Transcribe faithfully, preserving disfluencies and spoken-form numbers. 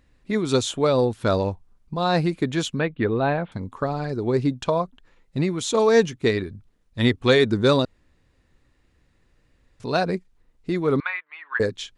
He was a swell fellow. My, he could just make you laugh and cry the way he talked, and he was so educated, and he played the villain. Athletic, he would have made me rich.